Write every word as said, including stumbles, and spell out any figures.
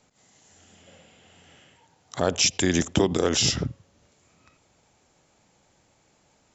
а четыре кто дольше